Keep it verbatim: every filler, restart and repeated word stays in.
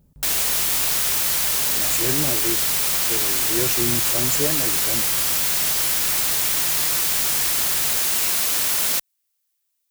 Nació en Madrid, pero vivió su infancia en el campo.